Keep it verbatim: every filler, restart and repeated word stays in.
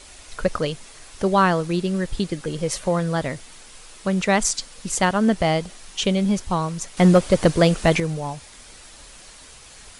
quickly, the while reading repeatedly his foreign letter. When dressed, he sat on the bed, chin in his palms, and looked at the blank bedroom wall.